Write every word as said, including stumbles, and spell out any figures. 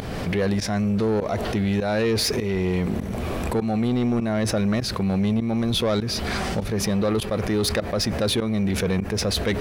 realizando actividades eh, como mínimo una vez al mes, como mínimo mensuales, ofreciendo a los partidos capacitación en diferentes aspectos